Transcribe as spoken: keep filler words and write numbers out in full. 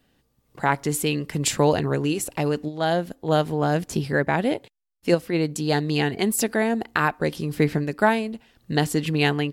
practicing control and release, I would love, love, love to hear about it. Feel free to D M me on Instagram at Breaking Free from the Grind, message me on LinkedIn